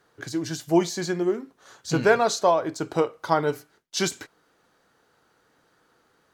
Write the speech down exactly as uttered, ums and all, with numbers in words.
because it was just voices in the room. So mm. then I started to put kind of just